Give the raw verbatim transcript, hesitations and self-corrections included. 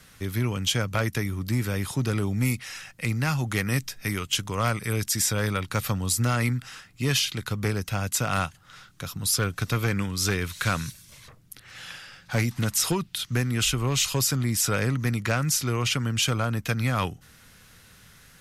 העבירו אנשי הבית היהודי והאיחוד הלאומי אינה הוגנת, היות שגורל ארץ ישראל על כף המאזניים, יש לקבל את ההצעה. כך מוסר כתבנו זאב קם. ההתנצחות בין יושב ראש חוסן לישראל בני גנץ לראש הממשלה נתניהו.